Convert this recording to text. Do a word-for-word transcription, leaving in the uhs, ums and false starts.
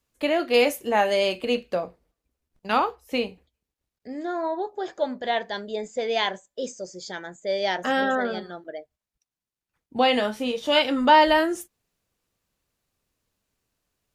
Creo que es la de cripto, ¿no? Sí. No, vos puedes comprar también C D Rs, eso se llaman C D Rs, no me salía el Ah, nombre. bueno, sí, yo en Balance